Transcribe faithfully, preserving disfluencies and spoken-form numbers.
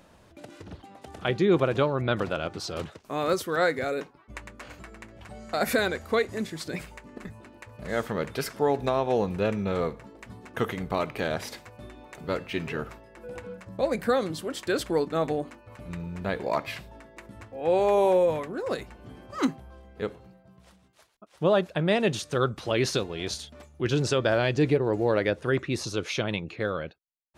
I do, but I don't remember that episode. Oh, that's where I got it. I found it quite interesting. I got it from a Discworld novel and then a cooking podcast about ginger. Holy crumbs, which Discworld novel? Nightwatch. Oh, really? Hmm. Yep. Well, I, I managed third place at least, which isn't so bad. And I did get a reward. I got three pieces of Shining Carrot.